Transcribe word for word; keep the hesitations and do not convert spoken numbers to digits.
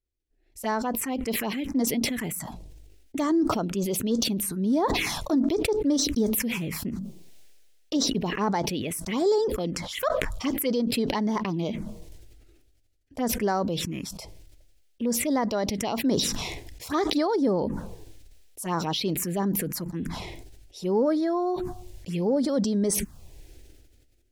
Sarah zeigte verhaltenes Interesse. Dann kommt dieses Mädchen zu mir und bittet mich, ihr zu helfen. Ich überarbeite ihr Styling und schwupp hat sie den Typ an der Angel. Das glaube ich nicht. Lucilla deutete auf mich. Frag Jojo. Sarah schien zusammenzuzucken. Jojo? Jojo, die Miss...